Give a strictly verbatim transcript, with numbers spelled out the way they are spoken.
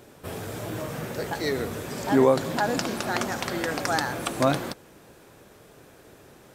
Thank you. You're welcome. How did you sign up for your class? What?